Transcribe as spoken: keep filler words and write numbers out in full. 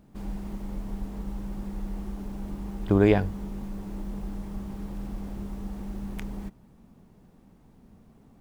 ดูหรือยัง